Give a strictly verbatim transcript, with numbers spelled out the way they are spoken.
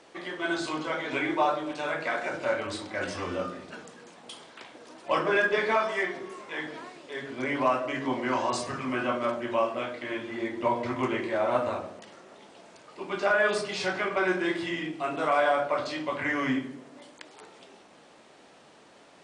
कि मैंने सोचा कि गरीब आदमी बेचारा क्या करता है अगर उसको कैंसर हो जाता है, और मैंने देखा भी एक, एक, एक गरीब आदमी को मेयो हॉस्पिटल में जब मैं अपनी वालदा के लिए एक डॉक्टर को लेके आ रहा था, तो बेचारे उसकी शक्ल मैंने देखी, अंदर आया, पर्ची पकड़ी हुई,